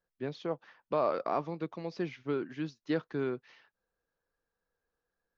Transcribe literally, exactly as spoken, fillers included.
Bien sûr. Bah, avant de commencer, je veux juste dire que